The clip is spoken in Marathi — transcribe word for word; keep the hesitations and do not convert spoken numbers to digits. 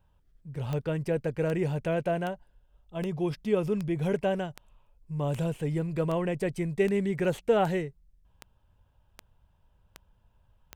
ग्राहकांच्या तक्रारी हाताळताना आणि गोष्टी अजून बिघडताना माझा संयम गमावण्याच्या चिंतेने मी ग्रस्त आहे.